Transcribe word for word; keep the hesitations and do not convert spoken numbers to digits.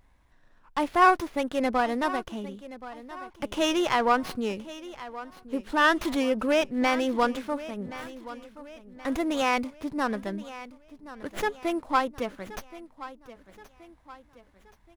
I fell to thinking about I another Katie, about another a Katie I once knew, I once knew who planned to do a great many wonderful things, many wonderful things, and in the end did none of them, but something quite different.